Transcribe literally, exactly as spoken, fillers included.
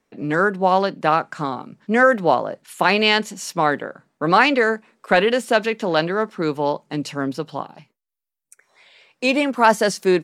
nerd wallet dot com. NerdWallet. Finance smarter. Reminder, credit is subject to lender approval and terms apply. Eating processed food